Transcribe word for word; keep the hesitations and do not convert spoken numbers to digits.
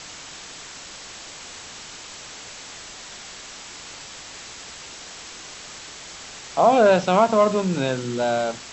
اه سمعت برضو ان